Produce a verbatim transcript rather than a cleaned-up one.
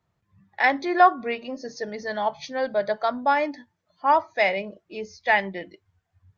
Anti-lock braking system is an optional but a combined half fairing is standard.